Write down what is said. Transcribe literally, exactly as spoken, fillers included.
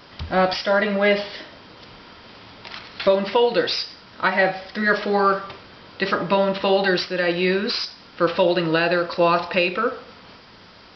Uh, starting with bone folders. I have three or four different bone folders that I use for folding leather, cloth, paper.